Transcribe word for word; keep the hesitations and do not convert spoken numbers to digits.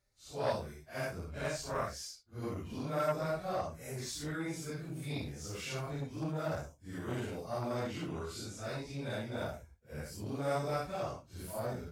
Quality at the best price. Go to Blue Nile dot com and experience the convenience of shopping Blue Nile, the original online jeweler since nineteen ninety-nine. That's Blue Nile dot com to find the